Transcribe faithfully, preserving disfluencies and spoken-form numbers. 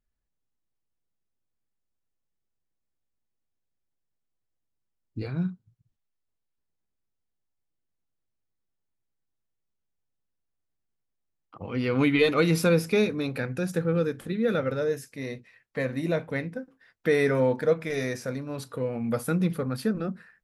¿Ya? Oye, muy bien. Oye, ¿sabes qué? Me encantó este juego de trivia. La verdad es que perdí la cuenta, pero creo que salimos con bastante información, ¿no?